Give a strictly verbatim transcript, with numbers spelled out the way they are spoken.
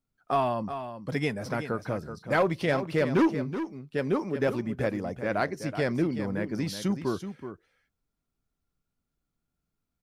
Um, um, but again, that's not again, Kirk that's Cousins. Kirk Cousins. That would be Cam, would be Cam, Cam Newton. Cam Newton. Cam Newton would Cam definitely Newton be petty like that. I could see Cam Newton doing that because he's super, super